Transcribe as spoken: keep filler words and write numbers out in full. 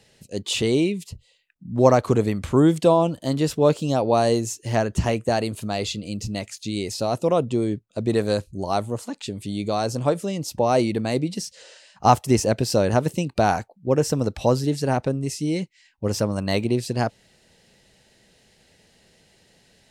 achieved, what I could have improved on, and just working out ways how to take that information into next year. So I thought I'd do a bit of a live reflection for you guys and hopefully inspire you to maybe just, after this episode, have a think back. What are some of the positives that happened this year? What are some of the negatives that happened?